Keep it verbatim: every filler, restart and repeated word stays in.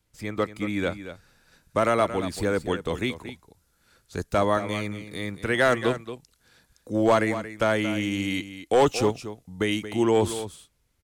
siendo adquirida para la Policía de Puerto Rico. Se estaban en, entregando cuarenta y ocho vehículos